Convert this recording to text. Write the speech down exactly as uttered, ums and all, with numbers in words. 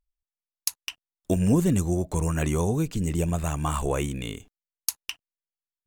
Umuthi nĩ gũgũkorwo na riũa gũgĩkinyeria mathaa ma hwaĩ-inĩ.